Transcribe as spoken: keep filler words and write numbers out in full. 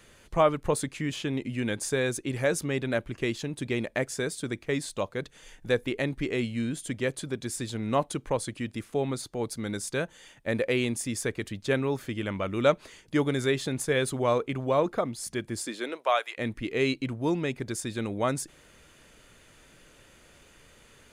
Private Prosecution Unit says it has made an application to gain access to the case docket that the N P A used to get to the decision not to prosecute the former Sports Minister and A N C Secretary General Fikile Mbalula. The organization says while it welcomes the decision by the N P A, it will make a decision once